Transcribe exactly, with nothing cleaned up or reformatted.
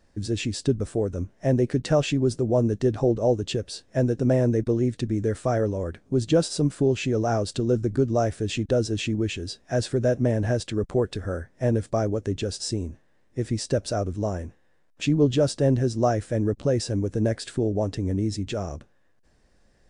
as she stood before them, and they could tell she was the one that did hold all the chips, and that the man they believed to be their Fire Lord was just some fool she allows to live the good life as she does as she wishes. As for that man has to report to her, and if by what they just seen, if he steps out of line, she will just end his life and replace him with the next fool wanting an easy job.